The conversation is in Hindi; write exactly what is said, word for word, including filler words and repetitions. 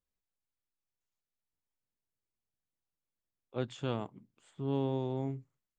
अच्छा। सो